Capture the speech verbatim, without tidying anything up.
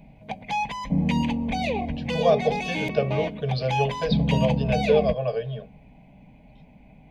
Tu pourras apporter le tableau que nous avions fait sur ton ordinateur avant la réunion.